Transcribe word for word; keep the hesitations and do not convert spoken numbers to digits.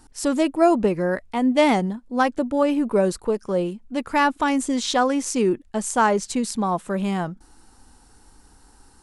So they grow bigger, and then, like the boy who grows quickly, the crab finds his shelly suit a size too small for him.